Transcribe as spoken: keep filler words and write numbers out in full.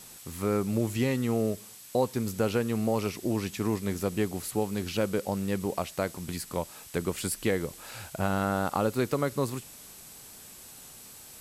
w mówieniu o tym zdarzeniu możesz użyć różnych zabiegów słownych, żeby on nie był aż tak blisko tego wszystkiego. E, ale tutaj Tomek, no zwróć